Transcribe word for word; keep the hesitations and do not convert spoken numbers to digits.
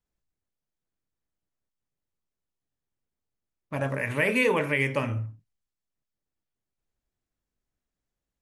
¿Para el reggae o el reggaetón?